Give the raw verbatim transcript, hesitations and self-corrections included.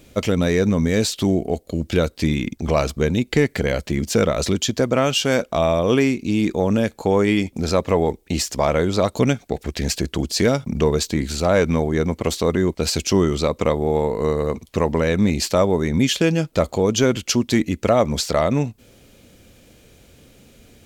Dakle, na jednom mjestu okupljati glazbenike, kreativce, različite branše, ali i one koji zapravo i stvaraju zakone, poput institucija, dovesti ih zajedno u jednu prostoriju da se čuju zapravo e, problemi i stavovi i mišljenja. Također čuti i pravnu stranu.